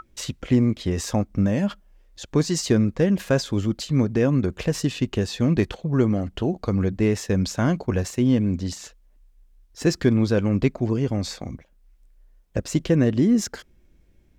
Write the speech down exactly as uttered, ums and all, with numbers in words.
discipline qui est centenaire, se positionne-t-elle face aux outils modernes de classification des troubles mentaux comme le D S M cinq ou la C I M dix? C'est ce que nous allons découvrir ensemble. La psychanalyse